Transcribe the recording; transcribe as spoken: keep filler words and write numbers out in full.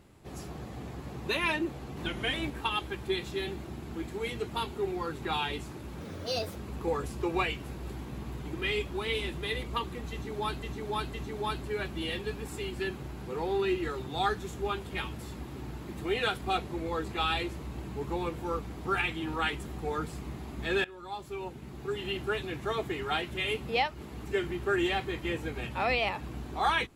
Then, the main competition between the Pumpkin Wars guys is, of course, the weight. You may weigh as many pumpkins as you want, did you want, did you want to at the end of the season, but only your largest one counts. Between us Pumpkin Wars guys, we're going for bragging rights, of course, and then we're also three D printing a trophy, right, Kate? Yep. It's going to be pretty epic, isn't it? Oh, yeah. All right.